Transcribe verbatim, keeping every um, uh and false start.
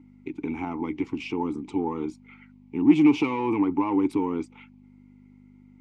and have like different shows and tours and regional shows and like Broadway tours.